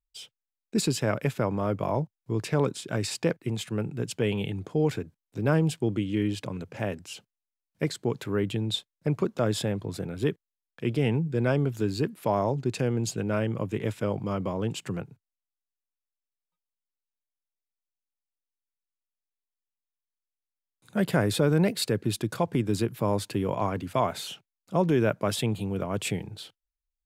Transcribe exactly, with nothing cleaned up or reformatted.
This is how F L Mobile will tell it's a stepped instrument that's being imported. The names will be used on the pads. Export to regions and put those samples in a zip. Again, the name of the zip file determines the name of the F L Mobile instrument. Okay, so the next step is to copy the zip files to your iDevice. I'll do that by syncing with iTunes.